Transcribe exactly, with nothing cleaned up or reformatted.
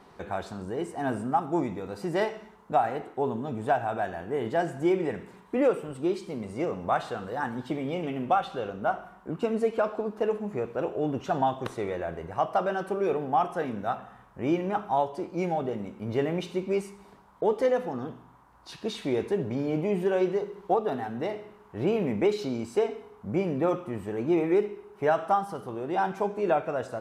karşınızdayız. En azından bu videoda size gayet olumlu, güzel haberler vereceğiz diyebilirim. Biliyorsunuz geçtiğimiz yılın başlarında, yani iki bin yirminin başlarında ülkemizdeki akıllı telefon fiyatları oldukça makul seviyelerdeydi. Hatta ben hatırlıyorum, Mart ayında Realme altı i modelini incelemiştik biz. O telefonun çıkış fiyatı bin yedi yüz liraydı. O dönemde Realme beş i ise bin dört yüz lira gibi bir fiyattan satılıyordu. Yani çok değil arkadaşlar.